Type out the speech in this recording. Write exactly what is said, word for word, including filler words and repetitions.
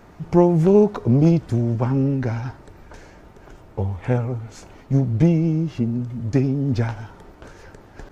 provoke me to anger, or else you be in danger.